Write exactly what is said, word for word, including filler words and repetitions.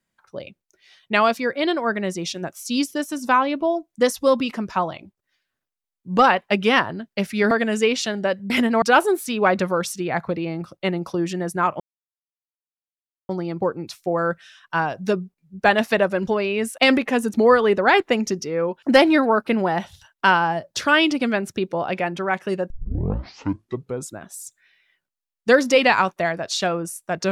Now, if you're in an organization that sees this as valuable, this will be compelling. But again, if you're an organization that doesn't see why diversity, equity, and, and inclusion is not only important for uh, the benefit of employees and because it's morally the right thing to do, then you're working with uh, trying to convince people, again, directly that the business. There's data out there that shows that